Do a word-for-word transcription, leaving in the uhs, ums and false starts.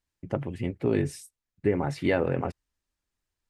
treinta por ciento es demasiado, demasiado.